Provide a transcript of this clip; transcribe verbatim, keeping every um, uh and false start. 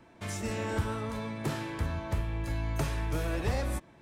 But if